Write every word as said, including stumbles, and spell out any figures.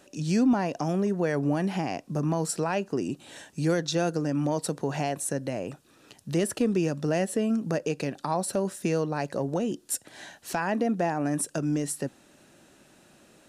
You might only wear one hat, but most likely you're juggling multiple hats a day. This can be a blessing, but it can also feel like a weight. Finding balance amidst the